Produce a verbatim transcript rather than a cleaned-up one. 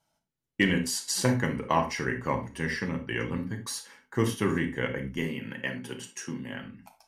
In its second archery competition at the Olympics, Costa Rica again entered two men.